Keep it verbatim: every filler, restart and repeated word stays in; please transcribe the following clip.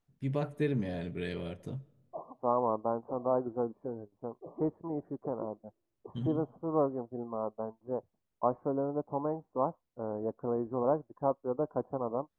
Bir bak derim yani Braveheart'a. Tamam abi, ben sana daha güzel bir şey önereceğim. Catch Me If You Can abi. Hı hı. Steven Spielberg'in filmi abi bence. Başrollerinde Tom Hanks var. E, yakalayıcı olarak. DiCaprio da kaçan adam.